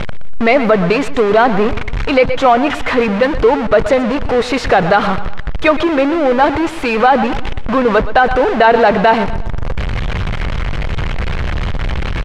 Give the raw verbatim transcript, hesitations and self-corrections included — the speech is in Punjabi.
ਮੈਂ ਵੱਡੇ ਸਟੋਰਾਂ ਦੇ ਇਲੈਕਟ੍ਰੋਨਿਕਸ ਖਰੀਦਣ ਤੋਂ ਬਚਣ ਦੀ ਕੋਸ਼ਿਸ਼ ਕਰਦਾ ਹਾਂ ਕਿਉਂਕਿ ਮੈਨੂੰ ਉਹਨਾਂ ਦੀ ਸੇਵਾ ਦੀ ਗੁਣਵੱਤਾ ਤੋਂ ਡਰ ਲੱਗਦਾ ਹੈ।